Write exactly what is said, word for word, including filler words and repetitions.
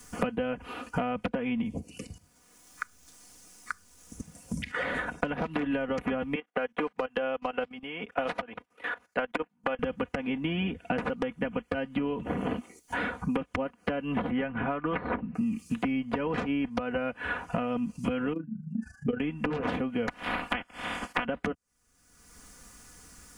pada uh, petang ini. Alhamdulillah Rabbil Alamin. Tajuk pada malam ini, uh, sorry, tajuk pada petang ini uh, sebaiknya bertajuk perbuatan yang harus dijauhi pada uh, berindu syurga. Pada